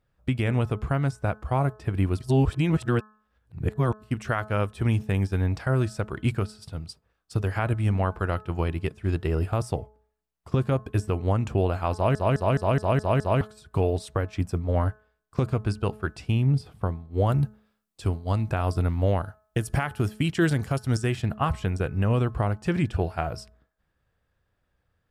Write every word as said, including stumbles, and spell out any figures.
began with a premise that productivity was they keep track of too many things in entirely separate ecosystems, so there had to be a more productive way to get through the daily hustle. ClickUp is the one tool to house all your goals, spreadsheets, and more. ClickUp is built for teams from one to one thousand and more. It's packed with features and customization options that no other productivity tool has.